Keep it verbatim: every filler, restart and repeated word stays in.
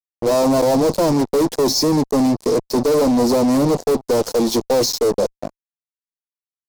و مقامات آمریکایی توصیه می‌کنیم که ابتدا با نظامیان خود در خلیج فارس صحبت کنند.